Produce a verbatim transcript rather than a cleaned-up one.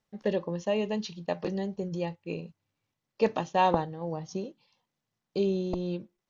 pero como estaba yo tan chiquita, pues no entendía qué, qué pasaba, ¿no? O así. Y